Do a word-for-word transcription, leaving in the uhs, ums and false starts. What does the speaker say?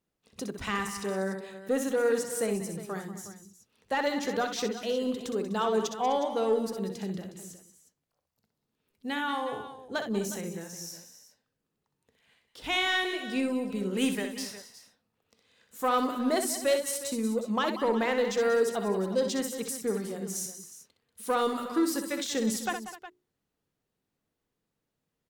To the pastor, visitors, saints, and friends. That introduction aimed to acknowledge all those in attendance. Now, let me say this. Can you believe it? From misfits to micromanagers of a religious experience, from crucifixion spectacles